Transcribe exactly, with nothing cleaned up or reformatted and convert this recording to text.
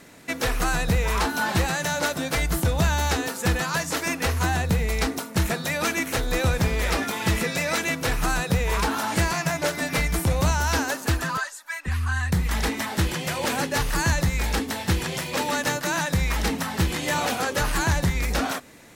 بحالي يا انا ما بغيت زواج انا عجبني حالي خليوني خليوني خليوني بحالي يا انا ما بغيت زواج انا عجبني حالي يا وهذا حالي وانا مالي يا وهذا حالي